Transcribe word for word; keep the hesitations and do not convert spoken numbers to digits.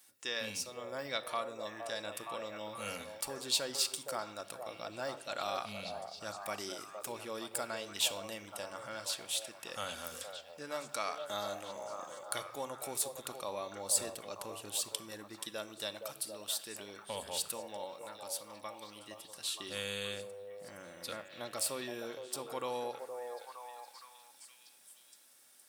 で、うん、その何が変わるのみたいなところの、うん、当事者意識感だとかがないから、うん、やっぱり投票行かないんでしょうねみたいな話をしてて、はいはい、でなんかあの学校の校則とかはもう生徒が投票して決めるべきだみたいな活動をしてる人もなんかその番組に出てたし、えーうん、な, なんかそういうところ